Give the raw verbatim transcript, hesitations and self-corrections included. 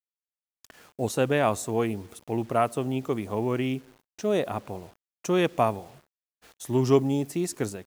O sebe a svojim spolupracovníkovi hovorí, čo je Apolo, čo je Pavol. Služobníci skrze